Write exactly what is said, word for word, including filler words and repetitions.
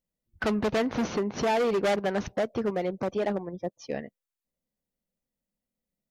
Competenze essenziali riguardano aspetti come l'empatia e la comunicazione.